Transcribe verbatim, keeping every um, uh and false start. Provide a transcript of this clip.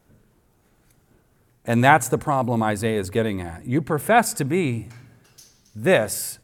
And that's the problem Isaiah is getting at. You profess to be this,